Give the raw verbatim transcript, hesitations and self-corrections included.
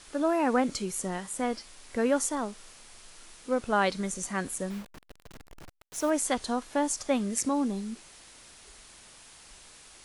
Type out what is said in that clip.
"The lawyer I went to, sir, said, 'Go yourself,'" replied Missus Hanson. "So I set off first thing this morning."